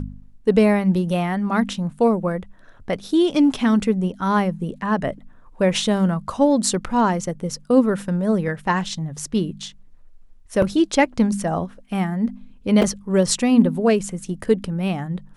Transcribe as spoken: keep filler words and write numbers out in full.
The Baron began marching forward, but he encountered the eye of the abbot, where shone a cold surprise at this over-familiar fashion of speech. So he checked himself and, in as restrained a voice as he could command,